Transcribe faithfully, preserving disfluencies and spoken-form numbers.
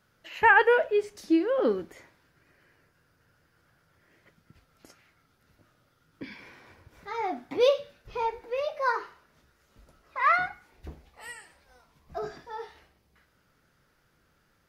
Shadow is cute. Happy, happy ka. Huh?